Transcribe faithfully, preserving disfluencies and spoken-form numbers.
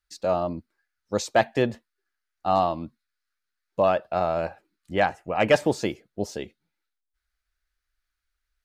um, respected. Um, but uh, yeah, well, I guess we'll see. We'll see.